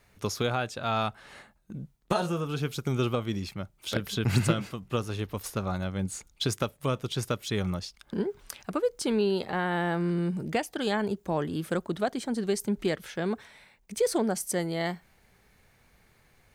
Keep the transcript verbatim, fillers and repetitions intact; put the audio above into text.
to słychać, a bardzo dobrze się przy tym też bawiliśmy, przy, tak. przy, przy całym procesie powstawania, więc czysta, była to czysta przyjemność. A powiedzcie mi, um, Gastro Jan i Poli w roku dwa tysiące dwudziestym pierwszym, gdzie są na scenie